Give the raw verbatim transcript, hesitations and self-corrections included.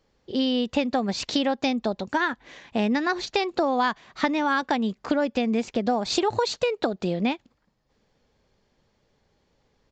いテントウムシ、黄色テントウとか、えー、七星テントウは羽は赤に黒い点ですけど、白星テントウっていうね、